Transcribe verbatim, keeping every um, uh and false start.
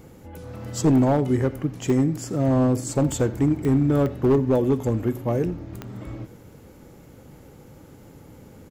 So now we have to change uh, some setting in uh, Tor browser config file.